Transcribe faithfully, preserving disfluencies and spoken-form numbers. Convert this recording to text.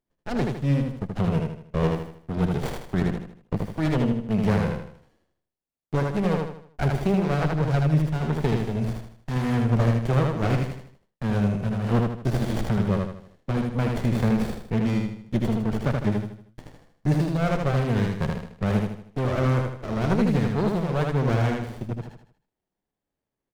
I'm a huge proponent of religious freedom, of freedom in general. But, you know, I've seen a lot of people having these conversations, and when I don't like, and, and I hope this is just kind of a, my, my two cents, maybe give some perspective, this is not a binary thing, right? There are a lot of examples, and I like to rag